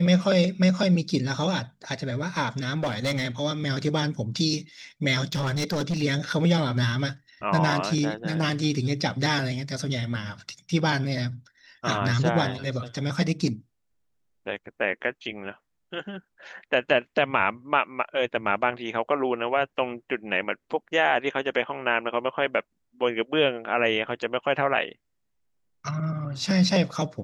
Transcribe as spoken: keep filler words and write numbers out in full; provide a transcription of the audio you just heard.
ไม่ค่อยไม่ค่อยมีกลิ่นแล้วเขาอาจอาจจะแบบว่าอาบน้ำบ่อยได้ไงเพราะว่าแมวที่บ้านผมที่แมวจรในตัวที่เลี้ยงเขาไม่ยอมอาบน้ำอ่ะอ๋อนานๆทีใช่ใช่นานๆทีถึงจะจับได้อะไรเงี้ยแต่ส่วนใหญ่หมาที่ที่บ้านเนี่ยอ่าอาบน้ำใช่ทุกวันเลยแบบใช่จะไม่ค่อยได้กลิ่นแต่แต่ก็จริงนะแต่แต่แต่หมาหมาหมาเออแต่หมาบางทีเขาก็รู้นะว่าตรงจุดไหนเหมือนพวกหญ้าที่เขาจะไปห้องน้ำแล้วเขาไม่ค่อยแบบบนกระเบื้องอะไรเขาจะไม่ค่อยเท่าไหร่ อ๋อใช่ใช่เขาผม